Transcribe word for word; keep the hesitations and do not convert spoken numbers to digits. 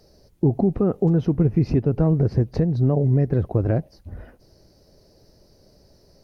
Ocupa una superfície total de set-cents nou metres quadrats,